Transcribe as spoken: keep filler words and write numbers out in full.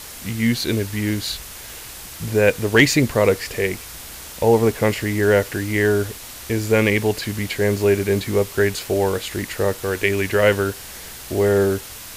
use and abuse that the racing products take all over the country year after year is then able to be translated into upgrades for a street truck or a daily driver, where